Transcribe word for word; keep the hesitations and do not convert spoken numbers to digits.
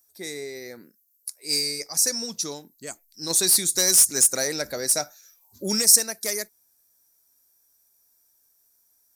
que eh, hace mucho, yeah. no sé si ustedes les trae en la cabeza una escena que haya